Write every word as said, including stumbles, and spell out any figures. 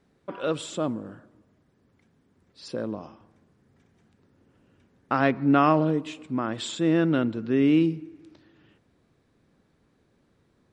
of summer, Selah. I acknowledged my sin unto thee,